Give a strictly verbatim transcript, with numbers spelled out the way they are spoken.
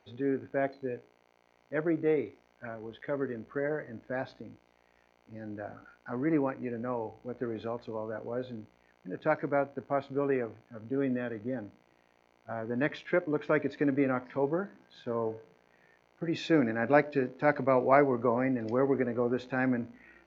is due to the fact that every day uh, was covered in prayer and fasting. And uh, I really want you to know what the results of all that was. And I'm going to talk about the possibility of, of doing that again. Uh, the next trip looks like it's going to be in October, so pretty soon. And I'd like to talk about why we're going and where we're going to go this time. And